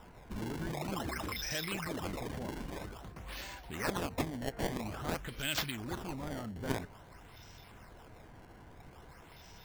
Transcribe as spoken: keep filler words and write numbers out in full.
Heavy duty performance. The L L P high capacity lithium ion battery